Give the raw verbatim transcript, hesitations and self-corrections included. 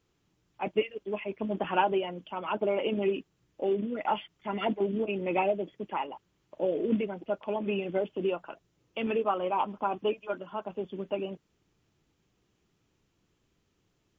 ardaydu waxay ka mudaharaadayaan jaamacadda Royal Emory oo ugu ah jaamacadda ugu weyn magaalada ku taala oo u dhiganta Columbia University oo kale. Emory baa la yiraahdaa marka ardaydu oo halkaas isugu tageen.